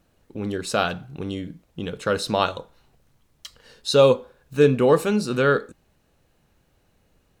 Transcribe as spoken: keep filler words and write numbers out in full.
when you're sad, when you, you know, try to smile. So the endorphins, they're